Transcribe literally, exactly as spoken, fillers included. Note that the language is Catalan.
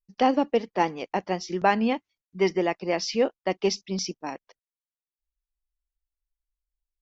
La ciutat va pertànyer a Transsilvània des de la creació d'aquest principat.